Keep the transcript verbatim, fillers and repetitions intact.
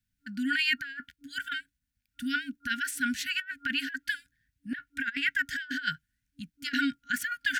दुर्णयतात् पूर्वं त्वं तव संशयान् परिहर्तुं न प्रायतथाः इत्यहम् असन्तुष्टः